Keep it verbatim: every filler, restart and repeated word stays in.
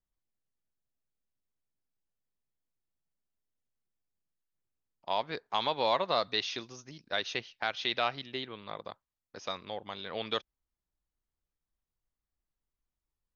Abi ama bu arada beş yıldız değil. Ay şey her şey dahil değil bunlarda. Mesela normalleri on dört.